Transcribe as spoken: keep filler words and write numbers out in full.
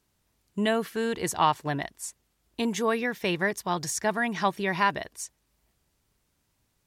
No food is off limits. Enjoy your favorites while discovering healthier habits.